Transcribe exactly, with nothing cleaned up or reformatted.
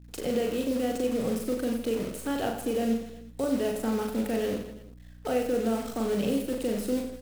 in der gegenwärtigen und zukünftigen Zeit abzielen und wirksam machen können. Heute noch kommen Infekte hinzu,